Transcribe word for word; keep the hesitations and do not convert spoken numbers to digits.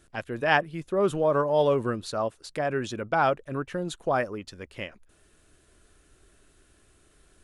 After that, he throws water all over himself, scatters it about, and returns quietly to the camp.